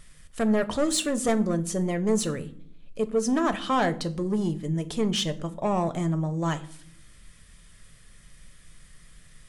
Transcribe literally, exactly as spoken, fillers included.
From their close resemblance in their misery, it was not hard to believe in the kinship of all animal life.